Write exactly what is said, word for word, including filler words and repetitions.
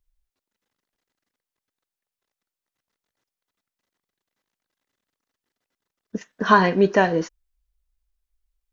はい、見たいです。